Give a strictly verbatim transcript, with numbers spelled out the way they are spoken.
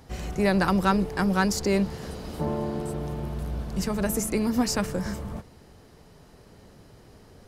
die dann da am Rand, am Rand stehen. Ich hoffe, dass ich es irgendwann mal schaffe.